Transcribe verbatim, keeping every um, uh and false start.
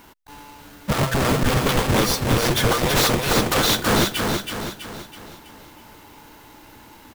was